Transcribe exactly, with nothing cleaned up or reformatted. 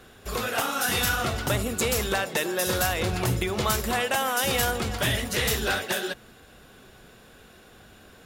पंहिंजे लाडल लाइ मुंडियूं मां घड़ायां पंहिंजे लाडल